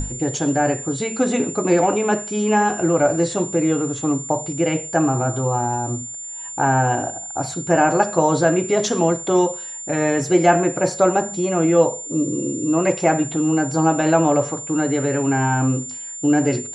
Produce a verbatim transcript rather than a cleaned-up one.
Mi piace andare così, così come ogni mattina. Allora, adesso è un periodo che sono un po' pigretta, ma vado a, a, a superare la cosa. Mi piace molto eh, svegliarmi presto al mattino. Io mh, non è che abito in una zona bella, ma ho la fortuna di avere una, una del-